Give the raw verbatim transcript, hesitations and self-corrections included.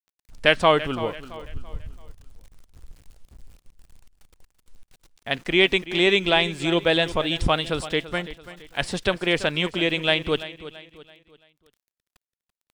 That's how it will work. And creating clearing line zero balance for each financial statement. A system creates a new clearing line to